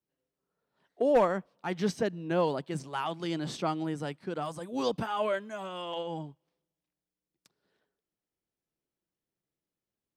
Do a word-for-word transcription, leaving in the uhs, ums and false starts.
Or I just said no, like as loudly and as strongly as I could. I was like, willpower, no.